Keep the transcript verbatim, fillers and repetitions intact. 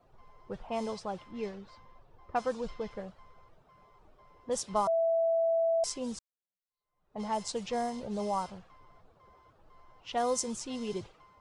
with handles like ears, covered with wicker. This body had seen and had sojourned in the water. Shells and seaweed